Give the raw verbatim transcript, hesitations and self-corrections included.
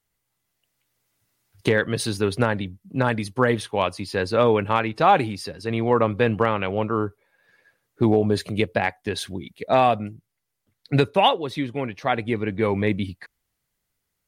Garrett misses those ninety, nineties Brave squads, he says. Oh, and Hottie Toddy, he says. Any word on Ben Brown? I wonder who Ole Miss can get back this week. Um, the thought was he was going to try to give it a go. Maybe he could.